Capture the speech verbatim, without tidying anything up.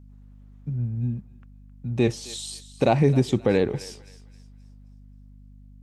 mm, de s- trajes de superhéroes.